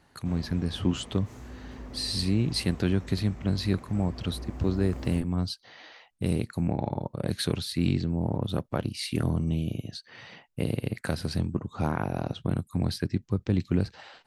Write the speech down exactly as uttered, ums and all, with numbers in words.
como dicen, de susto. Sí, siento yo que siempre han sido como otros tipos de temas, eh, como exorcismos, apariciones, eh, casas embrujadas, bueno, como este tipo de películas,